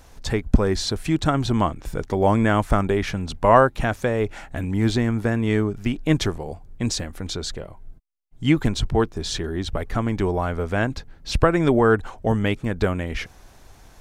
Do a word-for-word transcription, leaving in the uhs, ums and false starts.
take place a few times a month at the Long Now Foundation's bar, cafe, and museum venue, The Interval, in San Francisco. You can support this series by coming to a live event, spreading the word, or making a donation.